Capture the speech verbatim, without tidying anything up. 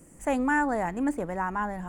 เซ็งมากเลยอ่ะนี่มันเสียเวลามากเลยค่ะ